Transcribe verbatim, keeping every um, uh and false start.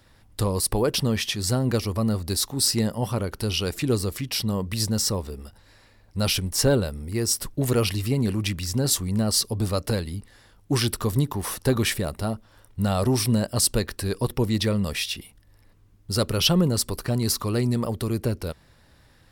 To społeczność zaangażowana w dyskusję o charakterze filozoficzno-biznesowym. Naszym celem jest uwrażliwienie ludzi biznesu i nas, obywateli, użytkowników tego świata, na różne aspekty odpowiedzialności. Zapraszamy na spotkanie z kolejnym autorytetem.